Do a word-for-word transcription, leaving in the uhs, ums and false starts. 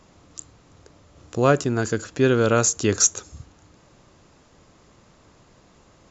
платина как в первый раз текст